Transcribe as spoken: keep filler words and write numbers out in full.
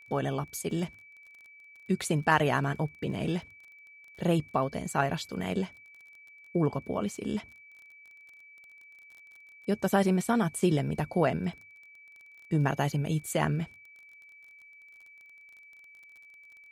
heppoille lapsille, yksin pärjäämään oppineille, reippauteen sairastuneille, ulkopuolisille. Jotta saisimme sanat sille, mitä koemme, ymmärtäisimme itseämme.